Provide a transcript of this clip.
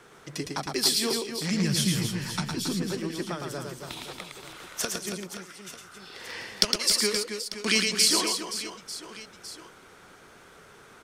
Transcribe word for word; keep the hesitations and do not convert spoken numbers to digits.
Attention, ligne à suivre. Attention, ça, c'est une. Tandis que prédiction.